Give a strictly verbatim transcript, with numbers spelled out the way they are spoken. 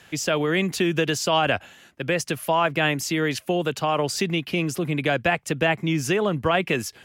So we're into the decider, the best of five game series for the title. Sydney Kings looking to go back-to-back New Zealand Breakers